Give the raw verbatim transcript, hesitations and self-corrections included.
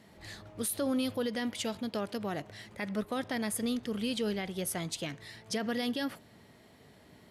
Usta uning qo'lidan pichoqni tortib olib, tadbirkor tanasining turli joylariga sanchgan. Jabrlangan